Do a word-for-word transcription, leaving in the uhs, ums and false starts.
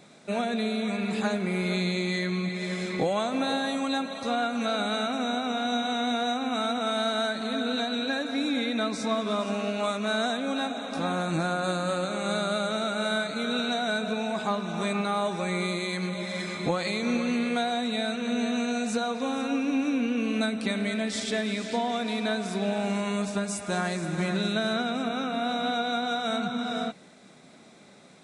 ولي حميم وما يلقاها إلا الذين صبروا وما يلقاها إلا ذو حظ عظيم وإما ينزغنك من الشيطان نزغ فاستعذ بالله